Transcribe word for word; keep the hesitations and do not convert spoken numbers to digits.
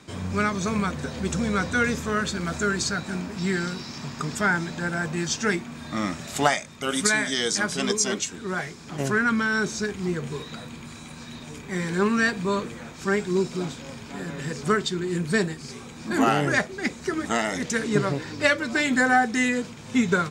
When I was on my th between my thirty-first and my thirty-second year of confinement that I did straight. Mm, flat, thirty-two flat, years in penitentiary. Right. A mm. friend of mine sent me a book. And on that book, Frank Lucas had, had virtually invented me. Right. Right. You know, everything that I did, he done.